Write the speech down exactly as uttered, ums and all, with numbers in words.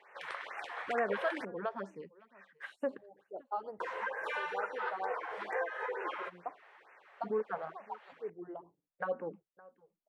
내가 몇 살인지 몰라 사실. 야, 나는 나도 나 모른다. 몰라 나. 몰라. 나도 나도.